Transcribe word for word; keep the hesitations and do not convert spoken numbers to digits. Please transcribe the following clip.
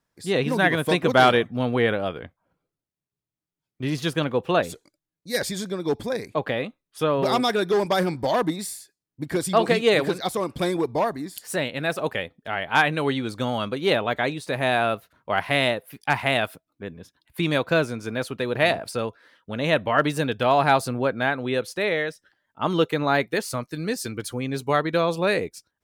Yeah, he's not going to think about it one way or the other. He's just going to go play. So, yes, he's just going to go play. Okay, so but I'm not going to go and buy him Barbies because he. Okay, he, yeah, because when, I saw him playing with Barbies. Same, and that's okay. All right, I know where you was going, but yeah, like I used to have, or I had, I have, goodness, female cousins, and that's what they would have. So when they had Barbies in the dollhouse and whatnot, and we upstairs, I'm looking like there's something missing between this Barbie doll's legs.